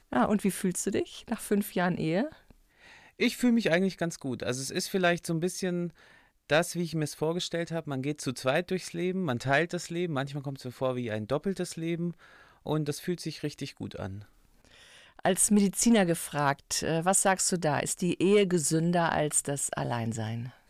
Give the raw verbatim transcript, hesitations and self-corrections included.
Ja, und wie fühlst du dich nach fünf Jahren Ehe? Ich fühle mich eigentlich ganz gut. Also es ist vielleicht so ein bisschen das, wie ich mir es vorgestellt habe. Man geht zu zweit durchs Leben, man teilt das Leben. Manchmal kommt es so vor wie ein doppeltes Leben und das fühlt sich richtig gut an. Als Mediziner gefragt, was sagst du da? Ist die Ehe gesünder als das Alleinsein?